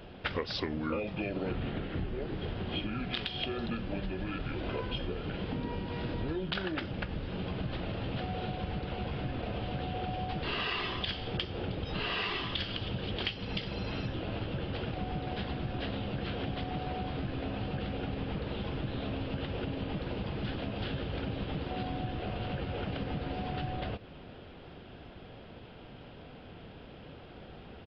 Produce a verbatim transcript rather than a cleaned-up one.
That's so weird. I'll go right there. So you just send it when the radio comes back. Will do.